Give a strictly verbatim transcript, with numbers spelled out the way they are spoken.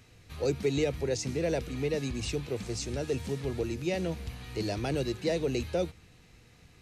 Hoy pelea por ascender a la primera división profesional del fútbol boliviano de la mano de Thiago Leitão.